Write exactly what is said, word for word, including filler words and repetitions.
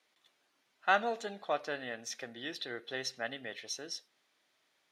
Hamilton quaternions can be used to replace many matrices.